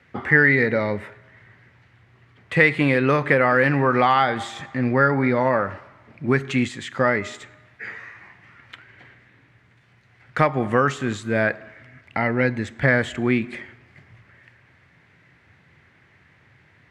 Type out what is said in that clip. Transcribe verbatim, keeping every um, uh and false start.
period of taking a look at our inward lives and where we are with Jesus Christ. A couple verses that I read this past week.